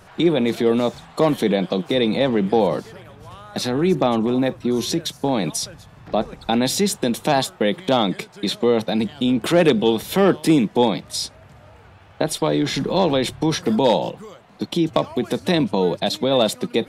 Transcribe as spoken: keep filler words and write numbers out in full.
even if you're not confident of getting every board, as a rebound will net you six points, but an assistant fast break dunk is worth an incredible thirteen points. That's why you should always push the ball, to keep up with the tempo as well as to get